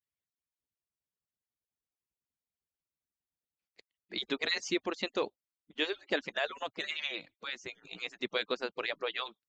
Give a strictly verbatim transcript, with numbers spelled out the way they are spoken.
¿Y tú crees cien por ciento? Yo sé que al final uno cree pues en, en ese tipo de cosas. Por ejemplo, yo